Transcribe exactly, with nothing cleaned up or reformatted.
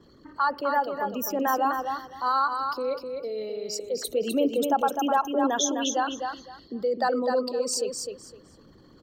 ha quedado condicionada a que eh, se experimente esta partida una subida de tal modo que se